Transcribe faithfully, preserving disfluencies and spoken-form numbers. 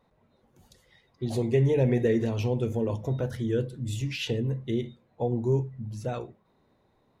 Ils ont gagné la médaille d'argent devant leurs compatriotes Xu Shen et Hangzhou Bao.